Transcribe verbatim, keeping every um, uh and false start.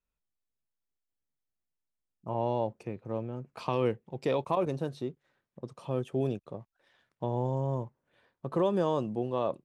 어, 오케이. 그러면 가을. 오케이. 어, 가을 괜찮지. 나도 가을 좋으니까. 어, 아, 그러면 뭔가